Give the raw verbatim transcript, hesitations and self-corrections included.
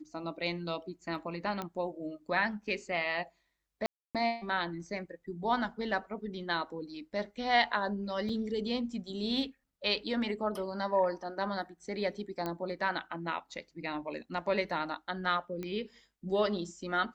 stanno aprendo pizze napoletane un po' ovunque, anche se per me rimane sempre più buona quella proprio di Napoli, perché hanno gli ingredienti di lì e io mi ricordo che una volta andavo a una pizzeria tipica napoletana a Napoli, cioè tipica napole- napoletana a Napoli, buonissima,